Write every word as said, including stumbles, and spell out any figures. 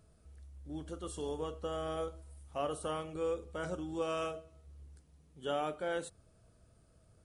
ਊਠਤ ਸੋਵਤ ਹਰ ਸੰਗ ਪਹਿਰੂਆ ਜਾ ਕੈ